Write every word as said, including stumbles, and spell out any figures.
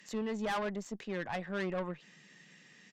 As soon as Yowler disappeared, I hurried over